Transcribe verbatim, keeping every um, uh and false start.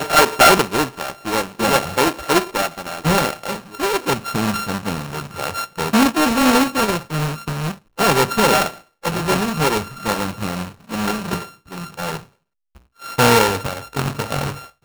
outside of WordPress, you have, you have post, post apps and apps. Yeah, I think I could change something in WordPress. You did the newsletter thing. Oh, what's that? I did the newsletter that one time.